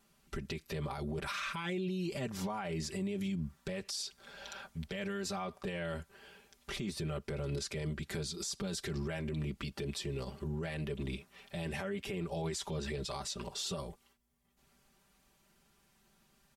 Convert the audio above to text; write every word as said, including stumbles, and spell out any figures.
predict them. I would highly advise any of you bets, bettors out there, please do not bet on this game because Spurs could randomly beat them two nil. Randomly. And Harry Kane always scores against Arsenal. So